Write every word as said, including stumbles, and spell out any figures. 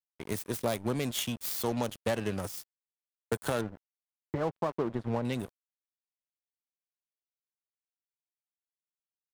It's it's like women cheat so much better than us because they'll fuck with just one nigga.